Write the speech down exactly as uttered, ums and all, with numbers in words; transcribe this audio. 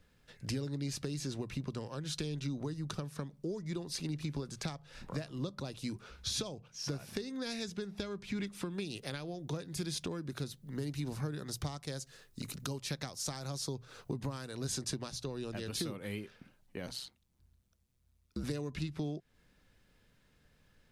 Dealing in these spaces where people don't understand you, where you come from, or you don't see any people at the top Bro. that look like you. So Son. the thing that has been therapeutic for me, and I won't get into this story because many people have heard it on this podcast. You could go check out Side Hustle with Brian and listen to my story on Episode there too. Episode eight, yes. There were people